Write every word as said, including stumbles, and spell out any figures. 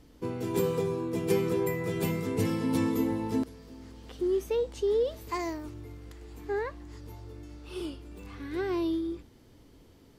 Can you say cheese? Oh. Huh? Hi.